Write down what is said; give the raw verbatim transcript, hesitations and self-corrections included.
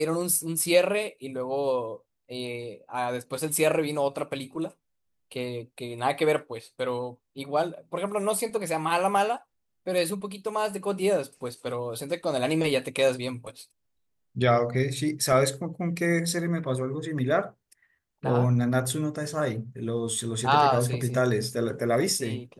dieron un, un cierre y luego eh, ah, después del cierre vino otra película que, que nada que ver, pues, pero igual, por ejemplo, no siento que sea mala, mala, pero es un poquito más de cotidianas, pues, pero siento que con el anime ya te quedas bien, pues. Ya, ok, sí. ¿Sabes con, con qué serie me pasó algo similar? Ajá. Con Nanatsu no Taizai, los, los siete Ah, pecados sí, sí, capitales. ¿Te la, te la viste? sí,